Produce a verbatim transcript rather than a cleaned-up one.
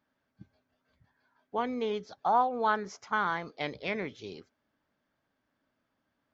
One needs all one's time and energy.